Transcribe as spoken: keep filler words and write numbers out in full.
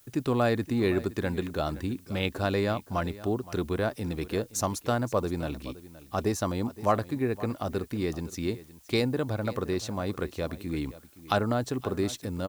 ആയിരത്തി തൊള്ളായിരത്തി എഴുപത്തിരണ്ടിൽ ഗാന്ധി മേഘാലയ, മണിപ്പൂർ, ത്രിപുര എന്നിവയ്ക്ക് സംസ്ഥാന പദവി നൽകി. അതേസമയം വടക്കുകിഴക്കൻ അതിർത്തി ഏജൻസിയെ കേന്ദ്രഭരണ പ്രദേശമായി പ്രഖ്യാപിക്കുകയും അരുണാചൽ പ്രദേശ് എന്ന്